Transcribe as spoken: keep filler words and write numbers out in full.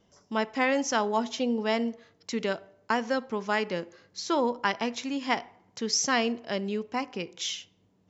My parents are watching went to the other provider so I actually had to sign a new package